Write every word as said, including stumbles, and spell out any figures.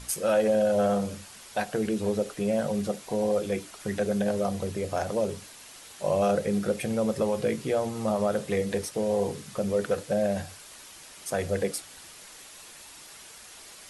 Activities हो सकती हैं उन सबको लाइक फिल्टर करने का काम करती है फायरवॉल। और इनक्रप्शन का मतलब होता है कि हम हमारे प्लेन टेक्स्ट को कन्वर्ट करते हैं साइफर टेक्स्ट